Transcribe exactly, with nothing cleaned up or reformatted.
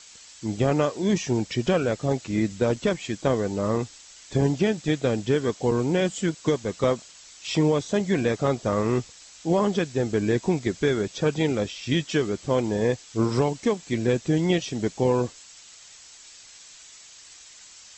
Yana Ushun Chita Lakanki, the Japshi Tavenang, Tengen Titan Jebe Coronesu Gobekap, Shinwa Sangu Lakantang, Wanja Dembe Lekungi Peve charging la Shi Jebetone, Rokyopki Letunyeshimbe Kor.